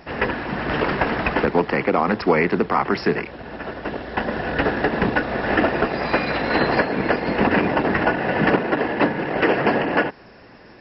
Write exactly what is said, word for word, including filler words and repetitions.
that will take it on its way to the proper city.